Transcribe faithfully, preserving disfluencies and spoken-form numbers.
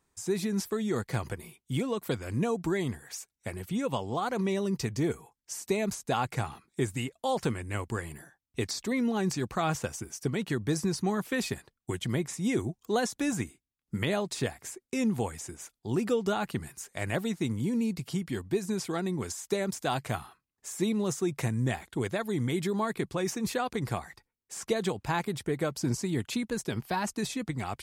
Decisions for your company. You look for the no-brainers. And if you have a lot of mailing to do, Stamps dot com is the ultimate no-brainer. It streamlines your processes to make your business more efficient, which makes you less busy. Mail checks, invoices, legal documents, and everything you need to keep your business running with Stamps dot com. Seamlessly connect with every major marketplace and shopping cart. Schedule package pickups and see your cheapest and fastest shipping options